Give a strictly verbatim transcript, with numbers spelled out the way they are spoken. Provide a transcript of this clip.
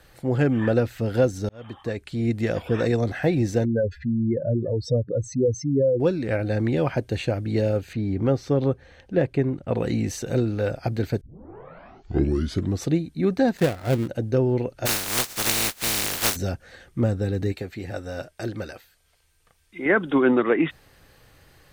مهم ملف غزة بالتأكيد يأخذ أيضا حيزا في الأوساط السياسية والإعلامية وحتى الشعبية في مصر، لكن الرئيس عبد الفتاح الرئيس المصري يدافع عن الدور المصري في غزة. ماذا لديك في هذا الملف؟ يبدو أن الرئيس